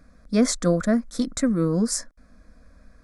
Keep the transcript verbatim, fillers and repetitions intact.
Yes, daughter, keep to rules.